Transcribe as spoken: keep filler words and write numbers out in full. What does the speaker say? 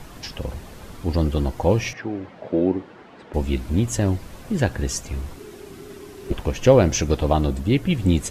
Czy to urządzono kościół, chór, spowiednicę i zakrystię. Pod kościołem przygotowano dwie piwnice